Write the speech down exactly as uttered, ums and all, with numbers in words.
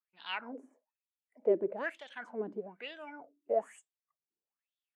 abends, der Begriff der transformativen Bildung ist